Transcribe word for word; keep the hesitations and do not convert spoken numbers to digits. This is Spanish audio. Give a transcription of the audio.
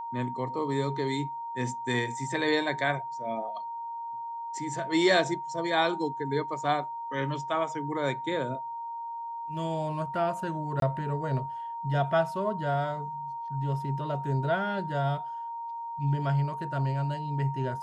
en el corto video que vi, este, sí se le veía en la cara, o sea, sí sabía, sí sabía algo que le iba a pasar, pero no estaba segura de qué, ¿verdad? No, no estaba segura, pero bueno, ya pasó, ya Diosito la tendrá, ya me imagino que también anda en investigación.